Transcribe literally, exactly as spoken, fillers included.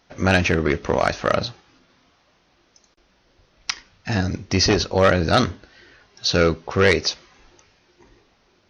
manager will provide for us. And this is already done. So great.